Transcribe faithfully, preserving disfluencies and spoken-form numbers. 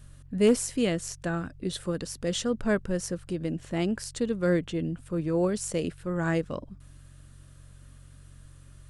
This fiesta is for the special purpose of giving thanks to the Virgin for your safe arrival.